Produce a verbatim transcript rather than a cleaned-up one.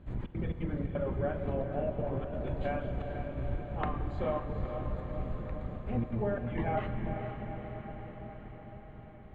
You can even get a retinal bulb detachment. Um, so anywhere you have